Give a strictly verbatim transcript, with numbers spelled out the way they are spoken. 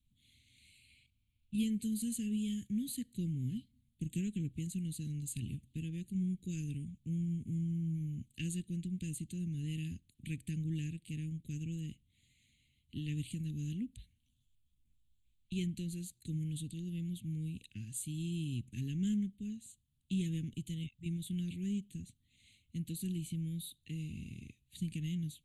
Y entonces había, no sé cómo, ¿eh? Porque ahora que lo pienso no sé dónde salió, pero había como un cuadro, un, un haz de cuenta un pedacito de madera rectangular que era un cuadro de la Virgen de Guadalupe. Y entonces, como nosotros lo vimos muy así a la mano, pues, y, habíamos, y ten, vimos unas rueditas, entonces le hicimos, eh, sin que nadie nos